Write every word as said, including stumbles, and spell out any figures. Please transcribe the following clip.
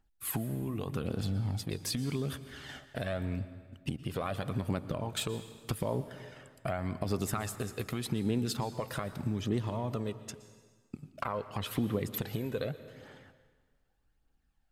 faul oder es, es wird säuerlich. Ähm, bei, bei Fleisch wäre das nach einem Tag schon der Fall. Ähm, also das heisst, eine gewisse Mindesthaltbarkeit musst du wie haben, damit auch kannst Food Waste verhindern.